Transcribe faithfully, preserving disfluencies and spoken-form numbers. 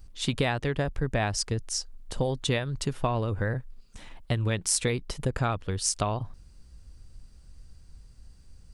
She gathered up her baskets, told Jem to follow her, and went straight to the cobbler's stall.